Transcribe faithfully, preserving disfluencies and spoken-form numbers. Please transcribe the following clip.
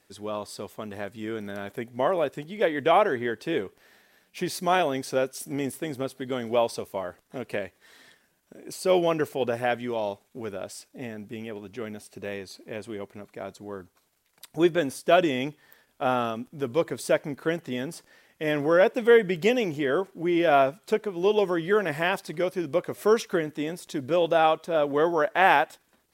as well. So fun to have you. And then I think, Marla, I think you got your daughter here too. She's smiling, so that means things must be going well so far. Okay. It's so wonderful to have you all with us and being able to join us today as, as we open up God's Word. We've been studying um, the book of Second Corinthians, and we're at the very beginning here. We uh, took a little over a year and a half to go through the book of First Corinthians to build out uh, where we're at